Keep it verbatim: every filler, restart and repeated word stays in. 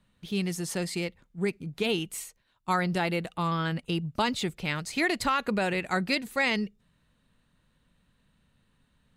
He and his associate, Rick Gates, are indicted on a bunch of counts. Here to talk about it, our good friend